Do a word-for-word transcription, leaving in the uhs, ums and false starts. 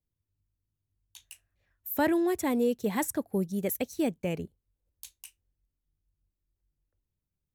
Farin wata ne ke haska kogi da tsakiyar dare.